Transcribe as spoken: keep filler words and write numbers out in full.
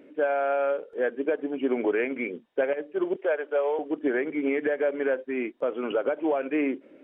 yatingati muchirungu ranking. Saka tiri kutarisawo kuti ranking yedu yakamira sei pazvinhu zvakati wandei